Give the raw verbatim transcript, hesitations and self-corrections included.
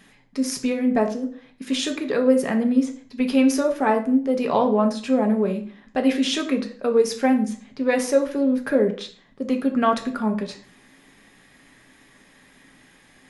The spear in battle, if he shook it over his enemies, they became so frightened that they all wanted to run away. But if he shook it over his friends, they were so filled with courage that they could not be conquered.